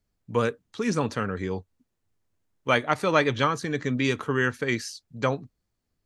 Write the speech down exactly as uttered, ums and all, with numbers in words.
but please don't turn her heel. Like, I feel like if John Cena can be a career face, don't